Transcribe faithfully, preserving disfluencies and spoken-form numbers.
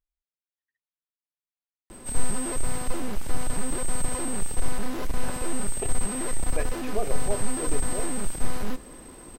Bah, tu vois, genre moi, honnêtement,